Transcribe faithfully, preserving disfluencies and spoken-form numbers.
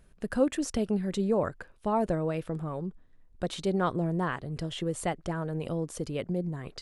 The coach was taking her to York, farther away from home, but she did not learn that until she was set down in the old city at midnight.